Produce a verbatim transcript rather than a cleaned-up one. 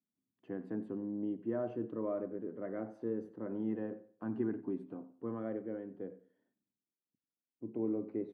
Cioè, nel senso, mi piace trovare per ragazze straniere anche per questo. Poi magari ovviamente tutto quello che